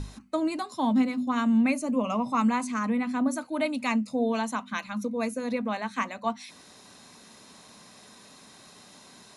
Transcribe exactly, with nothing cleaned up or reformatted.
ตรงนี้ต้องขออภัยในความไม่สะดวกแล้วก็ความล่าช้าด้วยนะคะเมื่อสักครู่ได้มีการโทรศัพท์หาทางซูเปอร์ไวเซอร์เรียบร้อยแล้วค่ะแล้วก็